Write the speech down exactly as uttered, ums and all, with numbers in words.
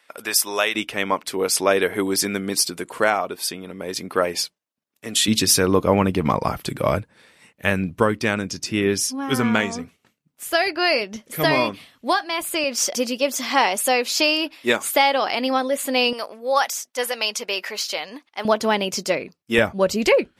this lady came up to us later who was in the midst of the crowd of singing Amazing Grace. And she just said, look, I want to give my life to God, and broke down into tears. Wow. It was amazing. So good. Come so on. What message did you give to her? So if she yeah. said, or anyone listening, what does it mean to be a Christian and what do I need to do? Yeah. What do you do?